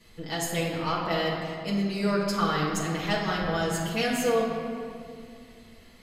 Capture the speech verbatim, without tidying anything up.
An essay, an op-ed in the New York Times, and the headline was "Cancel